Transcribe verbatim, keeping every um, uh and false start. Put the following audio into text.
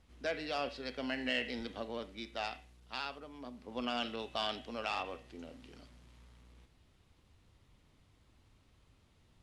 That is also recommended in the Bhagavad Gita. Ha Brahma Bhuvanan Lokan Punaravartin Arjuna.